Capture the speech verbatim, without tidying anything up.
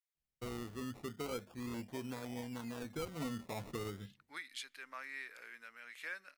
Euh, je ne sais pas, tu étais marié à une Américaine ou une Française? Oui, j'étais marié à une Américaine,